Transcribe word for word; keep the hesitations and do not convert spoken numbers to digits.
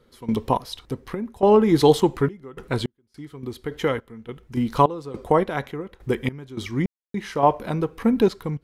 from the past. The print quality is also pretty good. As you can see from this picture I printed, the colors are quite accurate, the image is really sharp, and the print is completely